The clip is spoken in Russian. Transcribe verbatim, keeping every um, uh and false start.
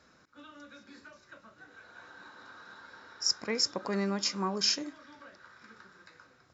спрей спокойной ночи малыши